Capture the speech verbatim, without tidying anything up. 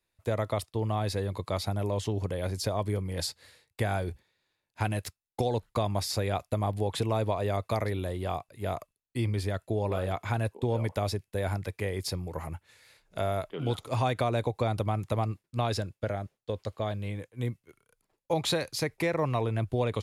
ja rakastuu naiseen, jonka kanssa hänellä on suhde ja sitten se aviomies käy hänet kolkkaamassa ja tämän vuoksi laiva ajaa karille ja, ja ihmisiä kuolee ja hänet tuomitaan sitten ja hän tekee itsemurhan. Mutta haikailee koko ajan tämän, tämän naisen perään totta kai, niin, niin onko se, se kerronnallinen puoli,